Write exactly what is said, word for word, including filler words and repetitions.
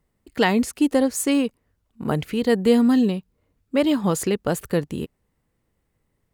Clients کی طرف سے منفی رد عمل نے میرے حوصلے پست کر دیے۔